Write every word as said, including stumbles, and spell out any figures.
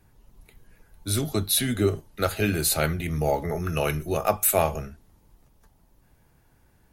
Suche Züge nach Hildesheim, die morgen um neun Uhr abfahren.